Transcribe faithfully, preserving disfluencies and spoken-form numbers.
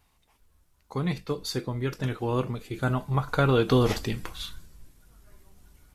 Con esto se convierte en el jugador mexicano más caro de todos los tiempos.